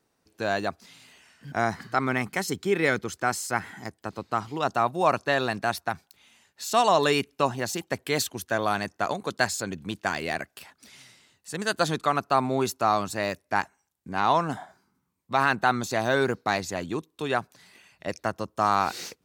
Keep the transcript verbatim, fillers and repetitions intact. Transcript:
ja äh, tämmöinen käsikirjoitus tässä, että tota, luetaan vuorotellen tästä salaliitto ja sitten keskustellaan, että onko tässä nyt mitään järkeä. Se, mitä tässä nyt kannattaa muistaa, on se, että nämä on vähän tämmöisiä höyrypäisiä juttuja, että tota,